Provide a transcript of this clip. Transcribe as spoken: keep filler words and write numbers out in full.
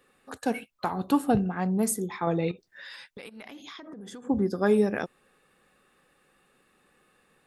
أكتر تعاطفا مع الناس اللي حواليا، لأن أي حد بشوفه بيتغير